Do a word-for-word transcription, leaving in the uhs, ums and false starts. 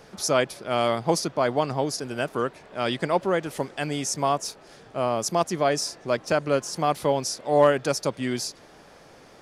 Website uh, hosted by one host in the network. Uh, you can operate it from any smart, uh, smart device like tablets, smartphones, or desktop use.